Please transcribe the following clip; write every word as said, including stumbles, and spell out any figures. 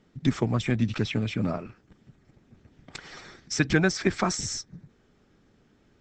de formation et d'éducation nationale. Cette jeunesse fait face